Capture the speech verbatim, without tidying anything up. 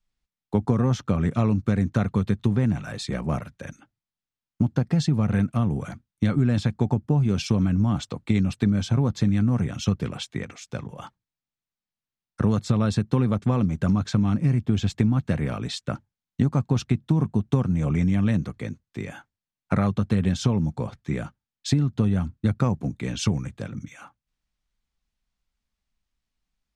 Koko roska oli alun perin tarkoitettu venäläisiä varten. Mutta Käsivarren alue ja yleensä koko Pohjois-Suomen maasto kiinnosti myös Ruotsin ja Norjan sotilastiedustelua. Ruotsalaiset olivat valmiita maksamaan erityisesti materiaalista, joka koski Turku-Tornio-linjan lentokenttiä, rautateiden solmukohtia, siltoja ja kaupunkien suunnitelmia.